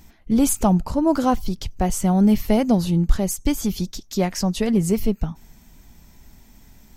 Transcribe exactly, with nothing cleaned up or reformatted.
L'estampe chromographique passait en effet dans une presse spécifique qui accentuait les effets peints.